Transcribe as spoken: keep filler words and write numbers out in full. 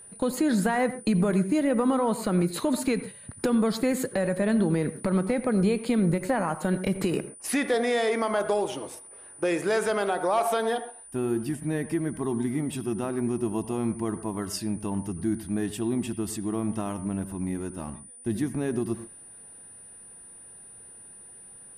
Kosir Zaev i bëri thirrje B M R O-së Mickovskit të mbështesë referendumin. Për më tepër ndjekim deklaratën e tij. Site nije imame должност da izlezeme na glasanje. Të gjithë ne kemi për obligim që të dalim dhe të votojmë për pavarësinë tonë të dytë me qëllim që të sigurojmë të ardhmen e fëmijëve tanë. Të gjithë ne do të